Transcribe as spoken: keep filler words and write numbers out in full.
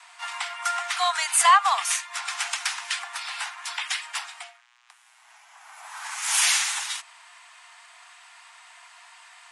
¡Comenzamos!